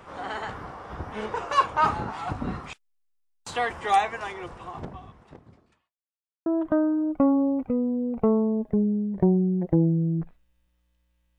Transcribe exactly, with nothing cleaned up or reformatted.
Start driving, I'm gonna pop up.